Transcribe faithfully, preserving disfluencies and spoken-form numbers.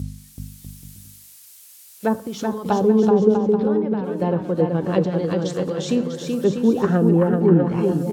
وقتی شما برای بزرگان برادر خودتان عجله داشته باشید، به پول اهمیت نمیدهید.